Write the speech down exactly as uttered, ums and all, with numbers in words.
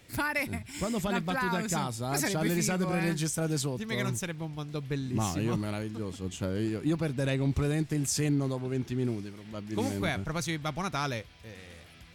fare quando fa le battute a casa c'ha le risate figo, preregistrate eh. sotto. Dimmi che non sarebbe un mondo bellissimo. No, io meraviglioso, cioè io, io perderei completamente il senno dopo venti minuti probabilmente. Comunque a proposito di Babbo Natale, eh,